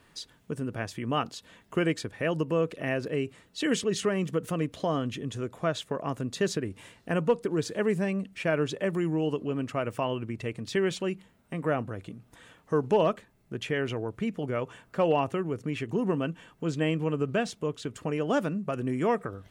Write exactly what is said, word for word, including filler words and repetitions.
within the past few months. Critics have hailed the book as a seriously strange but funny plunge into the quest for authenticity, and a book that risks everything, shatters every rule that women try to follow to be taken seriously, and groundbreaking. Her book, The Chairs Are Where People Go, co-authored with Misha Gluberman, was named one of the best books of twenty eleven by The New Yorker.